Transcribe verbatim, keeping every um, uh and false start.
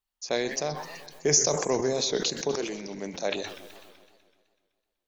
Saeta, esta provee a su equipo de la indumentaria.